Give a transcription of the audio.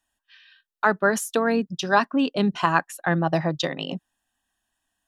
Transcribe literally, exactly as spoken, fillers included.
Our birth story directly impacts our motherhood journey.